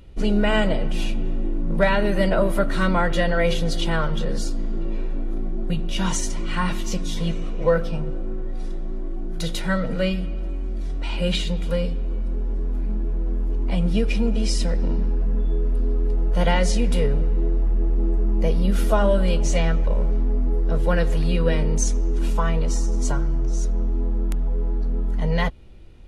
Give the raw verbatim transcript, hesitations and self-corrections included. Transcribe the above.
We manage, rather than overcome our generation's challenges. We just have to keep working, determinedly, patiently, and you can be certain that as you do, that you follow the example of one of the U N's finest sons. And that